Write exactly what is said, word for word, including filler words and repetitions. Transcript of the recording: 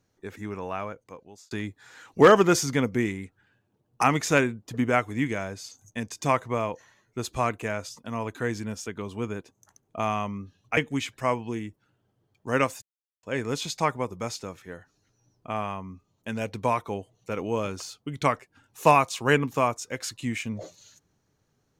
if he would allow it, but we'll see. Wherever this is going to be, I'm excited to be back with you guys and to talk about this podcast and all the craziness that goes with it. Um, I think we should probably right off the hey, let's just talk about the best stuff here. Um, and that debacle that it was. We can talk thoughts, random thoughts, execution,